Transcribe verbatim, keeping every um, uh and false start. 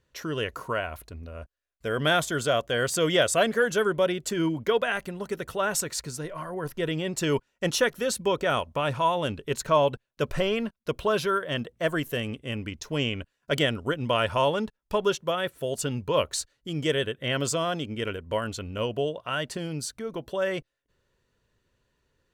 truly a craft, and uh, there are masters out there. So yes, I encourage everybody to go back and look at the classics because they are worth getting into. And check this book out by Holland. It's called The Pain, the Pleasure, and Everything in Between. Again, written by Holland, published by Fulton Books. You can get it at Amazon, you can get it at Barnes and Noble, iTunes, Google Play.